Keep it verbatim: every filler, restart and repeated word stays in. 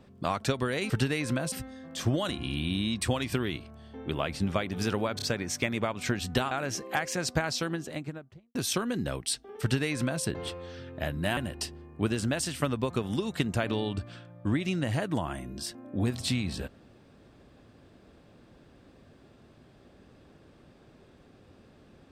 October eighth for today's mess, twenty twenty-three. We'd like to invite you to visit our website at scandia bible church dot com to access past sermons and can obtain the sermon notes for today's message. And Nanit with his message from the book of Luke entitled, Reading the Headlines with Jesus.